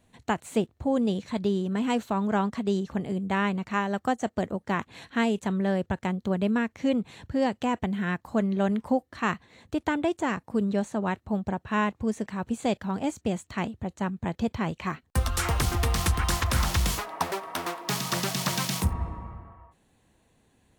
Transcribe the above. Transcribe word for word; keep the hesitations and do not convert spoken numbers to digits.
ตัดสิทธิ์ผู้หนีคดีไม่ให้ฟ้องร้องคดีคนอื่นได้นะคะแล้วก็จะเปิดโอกาสให้จำเลยประกันตัวได้มากขึ้นเพื่อแก้ปัญหาคนล้นคุกค่ะติดตามได้จากคุณยศวัฒน์พงษ์ประภาสผู้สื่อข่าวพิเศษของ เอส บี เอส ไทยประจำประเทศไทยค่ะ